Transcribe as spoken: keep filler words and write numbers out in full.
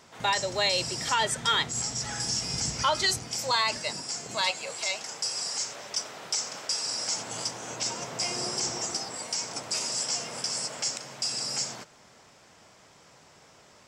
By the way, because I'm. I'll just flag them. Flag you, okay?